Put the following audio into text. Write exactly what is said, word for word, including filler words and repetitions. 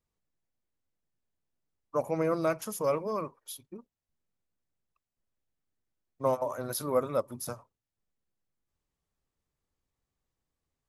¿No comieron nachos o algo al principio? No, en ese lugar de la pizza.